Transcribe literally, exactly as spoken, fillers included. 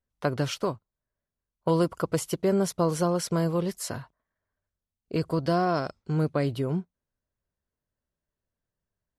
Тогда что? Улыбка постепенно сползала с моего лица. И куда мы пойдем?